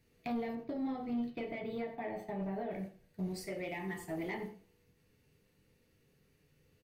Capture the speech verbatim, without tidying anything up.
El automóvil quedaría para Salvador, como se verá más adelante.